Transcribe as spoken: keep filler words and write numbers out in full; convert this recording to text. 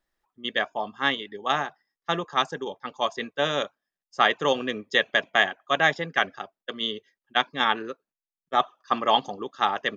มีแบบฟอร์มให้หรือว่าถ้าลูกค้าสะดวกทาง call center สายตรงหนึ่งเจ็ดแปดแปดก็ได้เช่นกันครับจะมีพนักงานรับคำร้องของลูกค้าเต็ม